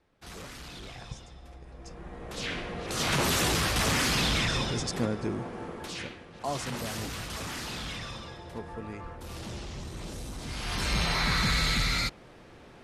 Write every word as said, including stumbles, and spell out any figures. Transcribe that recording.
This is gonna do some awesome damage. Hopefully.